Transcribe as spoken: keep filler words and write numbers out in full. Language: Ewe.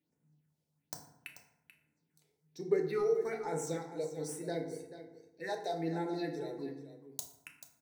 Tugbedzewo ƒe azã le xɔ sia gbe, eya ta mina míadzra ɖo.